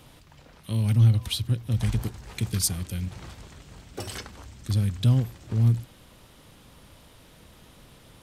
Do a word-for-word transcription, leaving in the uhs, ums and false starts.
Oh, I don't have a precipitate. Okay, get the get this out then, because I don't want